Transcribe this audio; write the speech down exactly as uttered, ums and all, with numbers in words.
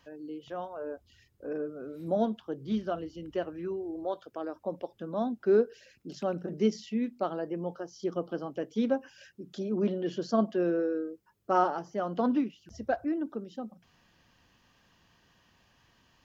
les gens euh, euh, montrent, disent dans les interviews ou montrent par leur comportement qu'ils sont un peu déçus par la démocratie représentative, qui, où ils ne se sentent euh, pas assez entendus. Ce n'est pas une commission particulière.